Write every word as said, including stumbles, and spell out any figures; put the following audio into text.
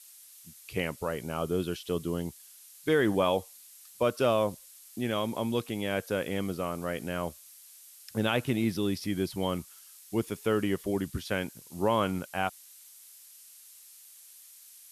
camp right now. Those are still doing very well. But, uh, you know, I'm, I'm looking at uh, Amazon right now, and I can easily see this one with a thirty or forty percent run after